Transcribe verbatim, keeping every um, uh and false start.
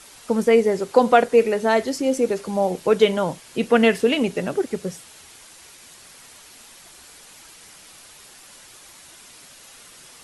¿cómo se dice eso? Compartirles a ellos y decirles como, oye, no, y poner su límite, ¿no? Porque pues,